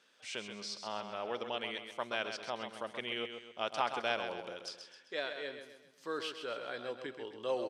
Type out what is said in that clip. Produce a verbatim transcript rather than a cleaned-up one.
on uh, where the money from that is coming from. Can you uh, talk to that a little bit? Yeah, and first, uh, I know people know